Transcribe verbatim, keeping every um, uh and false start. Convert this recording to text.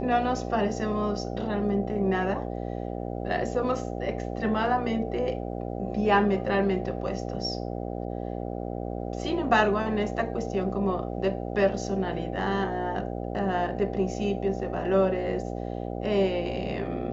no nos parecemos realmente en nada. Somos extremadamente, diametralmente opuestos. Sin embargo, en esta cuestión como de personalidad, uh, de principios, de valores, eh,